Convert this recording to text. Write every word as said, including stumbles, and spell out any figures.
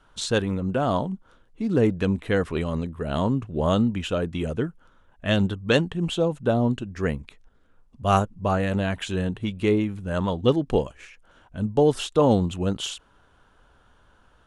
Setting them down, he laid them carefully on the ground, one beside the other, and bent himself down to drink. But by an accident he gave them a little push, and both stones went